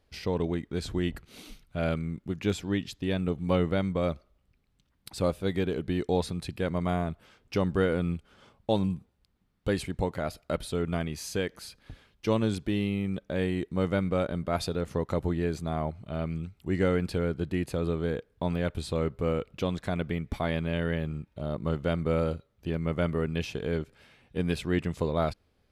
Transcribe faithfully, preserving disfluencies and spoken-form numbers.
shorter week this week. Um, we've just reached the end of Movember, so I figured it would be awesome to get my man John Britton on Basically Podcast episode ninety-six. John has been a Movember ambassador for a couple years now. Um, we go into the details of it on the episode, but John's kind of been pioneering uh, Movember, the Movember initiative in this region for the last